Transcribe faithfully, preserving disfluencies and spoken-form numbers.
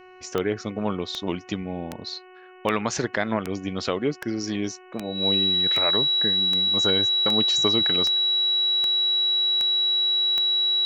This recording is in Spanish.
historia, que son como los últimos, o lo más cercano a los dinosaurios, que eso sí es como muy raro, que, o sea, está muy chistoso que los